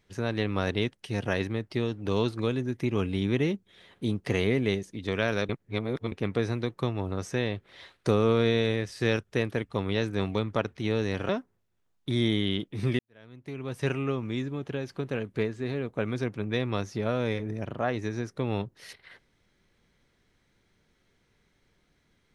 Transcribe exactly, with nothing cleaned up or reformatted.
Arsenal y el Madrid, que Rice metió dos goles de tiro libre increíbles. Y yo la verdad que que me me quedé pensando como, no sé, todo es suerte, entre comillas, de un buen partido de Ra. Y literalmente vuelve a hacer lo mismo otra vez contra el P S G, lo cual me sorprende demasiado de, de Rice. Eso es como,